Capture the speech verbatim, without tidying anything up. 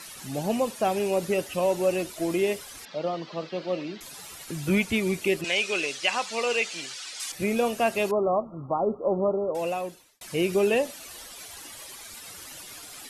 मोहम्मद सामी मध्य छह ओवर कोड़े रन खर्च कर दुईटी विकेट नहीं गले जहाँ फल कि श्रीलंका केवल बाईस ओवर ऑल आउट हो गले।